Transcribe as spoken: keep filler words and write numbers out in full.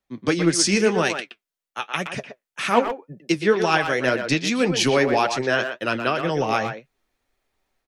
but you would see them like, I, I how, if you're live right now, did you enjoy watching that? And I'm not going to lie.